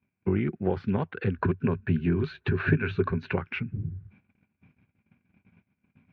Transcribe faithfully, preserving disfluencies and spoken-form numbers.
was not and could not be used to finish the construction.